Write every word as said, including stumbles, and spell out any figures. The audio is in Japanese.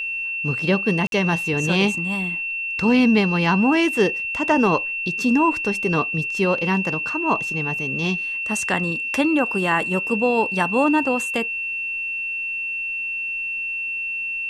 無気力になっちゃいますよね。そうですね。陶淵明もやむを得ずただの一農夫としての道を選んだのかもしれませんね。確かに権力や欲望、野望などを捨て